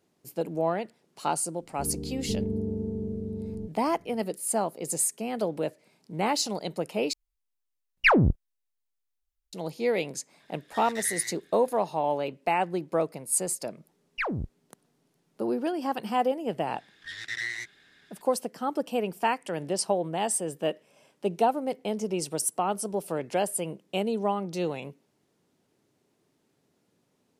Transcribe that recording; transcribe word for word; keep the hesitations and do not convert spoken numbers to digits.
that warrant possible prosecution. That in of itself is a scandal with national implications, hearings, and promises to overhaul a badly broken system. But we really haven't had any of that. Of course, the complicating factor in this whole mess is that the government entities responsible for addressing any wrongdoing